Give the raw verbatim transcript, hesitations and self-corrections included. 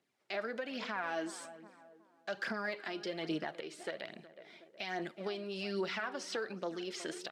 everybody has a current identity that they sit in. And when you have a certain belief system,